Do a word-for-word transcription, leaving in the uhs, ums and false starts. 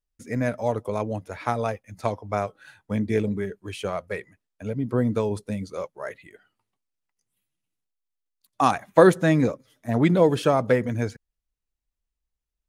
in that article I want to highlight and talk about when dealing with Rashad Bateman. And let me bring those things up right here. All right, first thing up, and we know Rashad Bateman has